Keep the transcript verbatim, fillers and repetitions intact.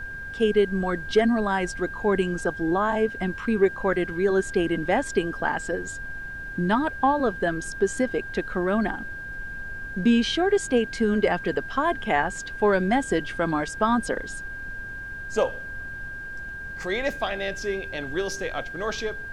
more generalized recordings of live and pre-recorded real estate investing classes, not all of them specific to Corona. Be sure to stay tuned after the podcast for a message from our sponsors. So, creative financing and real estate entrepreneurship